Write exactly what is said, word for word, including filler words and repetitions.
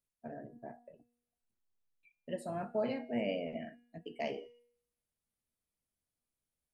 para orientártelo. Pero son apoyos de anticaídas.